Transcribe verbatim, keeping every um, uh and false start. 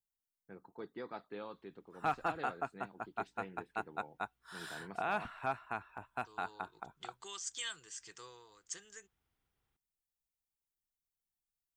なんかここ行ってよかったよっていうところがもしあればですね、お聞きしたいんですけども、何かありますか？と旅行好きなんですけど、全然